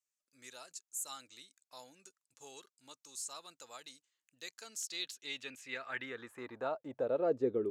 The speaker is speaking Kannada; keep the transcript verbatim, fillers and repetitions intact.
ಮಿರಾಜ್, ಸಾಂಗ್ಲಿ, ಔಂಧ್, ಭೋರ್ ಮತ್ತು ಸಾವಂತವಾಡಿ ಡೆಕ್ಕನ್ ಸ್ಟೇಟ್ಸ್ ಏಜೆನ್ಸಿಯ ಅಡಿಯಲ್ಲಿ ಸೇರಿದ ಇತರ ರಾಜ್ಯಗಳು.